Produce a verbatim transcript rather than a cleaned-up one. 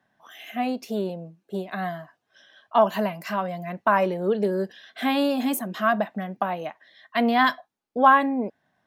ให้ทีม พี อาร์ ออกแถลงข่าวอย่างนั้นไปหรือหรือให้ให้สัมภาษณ์แบบนั้นไปอะอันเนี้ยว่าน